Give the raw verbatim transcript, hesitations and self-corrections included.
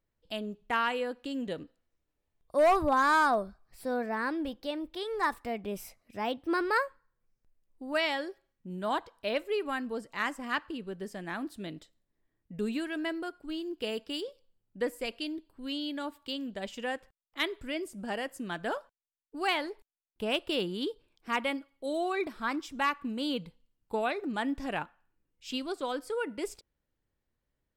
entire kingdom. Oh wow! So Ram became king after this, right Mama? Well, not everyone was as happy with this announcement. Do you remember Queen Kaikeyi, the second queen of King Dashrath and Prince Bharat's mother? Well, Kaikeyi had an old hunchback maid called Manthara. She was also a distant